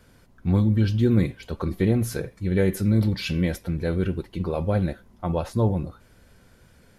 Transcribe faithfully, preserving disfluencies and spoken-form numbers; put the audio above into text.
Мы убеждены, что Конференция является наилучшим местом для выработки глобальных, обоснованных